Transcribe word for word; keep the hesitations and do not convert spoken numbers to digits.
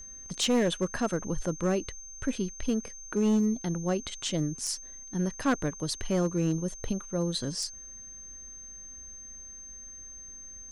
The chairs were covered with the bright, pretty pink, green, and white chintz, and the carpet was pale green with pink roses.